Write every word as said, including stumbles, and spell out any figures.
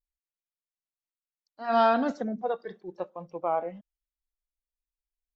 Eh, noi siamo un po' dappertutto a quanto pare.